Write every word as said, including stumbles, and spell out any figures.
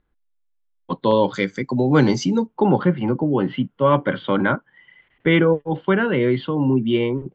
todo jefe, como bueno, en sí no como jefe, sino como en sí toda persona, pero fuera de eso, muy bien.